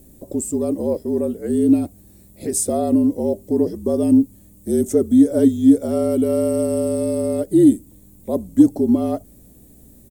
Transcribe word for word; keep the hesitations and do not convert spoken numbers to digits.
كسوغان أو حور العين حسان أو قروح بدن فبأي آلاء ربكما